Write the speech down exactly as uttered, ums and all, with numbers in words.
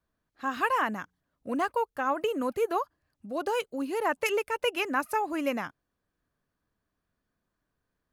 ᱦᱟᱦᱟᱲᱟ ᱟᱱᱟᱜ ! ᱚᱱᱟ ᱠᱚ ᱠᱟᱹᱣᱰᱤ ᱱᱚᱛᱷᱤ ᱫᱚ ᱵᱚᱫᱦᱚᱭ ᱩᱭᱦᱟᱹᱨ ᱟᱛᱮᱫ ᱞᱮᱠᱟᱛᱮᱜᱮ ᱱᱟᱥᱟᱣ ᱦᱩᱭ ᱞᱮᱱᱟ ᱾